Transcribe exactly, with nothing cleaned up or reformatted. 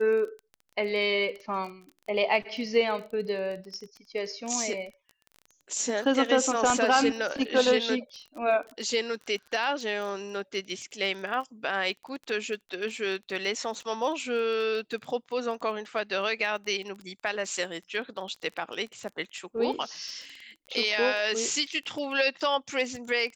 elle est, enfin, elle est accusée un peu de, de cette situation et c'est très intéressant. C'est un ça. drame no psychologique. J'ai noté, ouais. noté tard, j'ai noté disclaimer. Ben écoute, je te, je te laisse en ce moment. Je te propose encore une fois de regarder. N'oublie pas la série turque dont je t'ai parlé qui s'appelle Çukur. Oui. Et euh, oui. si tu trouves le temps, Prison Break,